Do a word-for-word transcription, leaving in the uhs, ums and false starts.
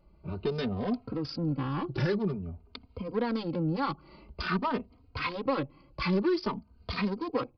바뀌었네요. 그렇습니다. 대구는요? 대구라는 이름이요. 다벌, 달벌, 달불성, 달구벌,